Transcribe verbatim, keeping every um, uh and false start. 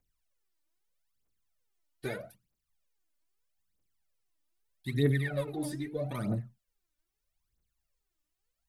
Certo. Que deveriam não conseguir comprar, né?